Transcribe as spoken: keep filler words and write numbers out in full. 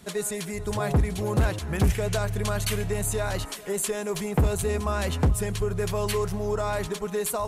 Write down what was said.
Desse invito mais tribunas, menos cadastro e mais credenciais. Esse ano eu vim fazer mais, sem perder valores morais. Depois desse